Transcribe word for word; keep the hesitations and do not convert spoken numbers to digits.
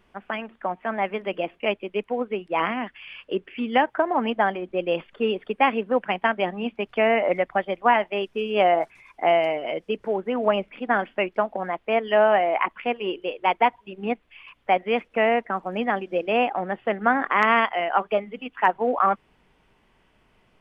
qui concerne la ville de Gaspé a été déposé hier. Et puis là, comme on est dans les délais, ce qui est, ce qui est arrivé au printemps dernier, c'est que le projet de loi avait été euh, euh, déposé ou inscrit dans le feuilleton qu'on appelle là euh, après les, les, la date limite. C'est-à-dire que quand on est dans les délais, on a seulement à euh, organiser les travaux en